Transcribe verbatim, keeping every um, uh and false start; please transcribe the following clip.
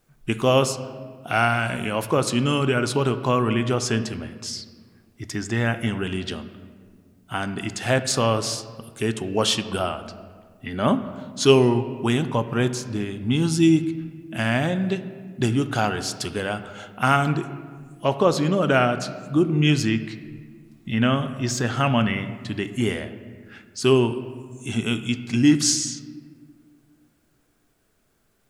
Because, uh, of course, you know there is what we call religious sentiments. It is there in religion. And it helps us, okay, to worship God, you know. So we incorporate the music and the Eucharist together. And, of course, you know that good music, you know, is a harmony to the ear. So it lifts